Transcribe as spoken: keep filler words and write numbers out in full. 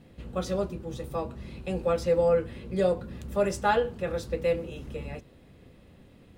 qualsevol tipus de foc en qualsevol lloc forestal que respetem i que